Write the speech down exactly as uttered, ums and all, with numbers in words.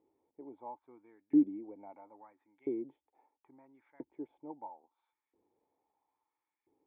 It was also their duty, when not otherwise engaged, to manufacture snowballs.